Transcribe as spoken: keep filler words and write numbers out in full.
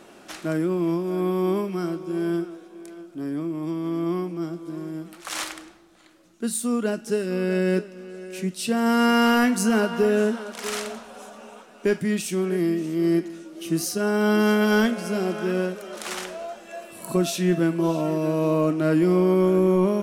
نیومده نیومده به صورتت کی چنگ زده به پیشونیت کی سنگ زده خوشی به ما نیومده